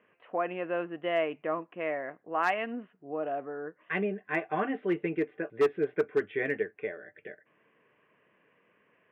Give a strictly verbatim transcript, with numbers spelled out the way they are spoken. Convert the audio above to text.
twenty of those a day, don't care. Lions, whatever. I mean, I honestly think it's that this is the progenitor character.